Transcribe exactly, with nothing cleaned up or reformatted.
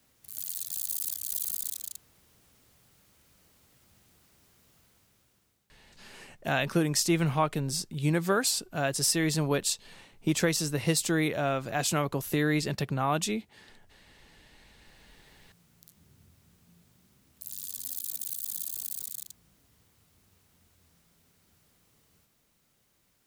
Uh, including Stephen Hawking's Universe. Uh, it's a series in which he traces the history of astronomical theories and technology.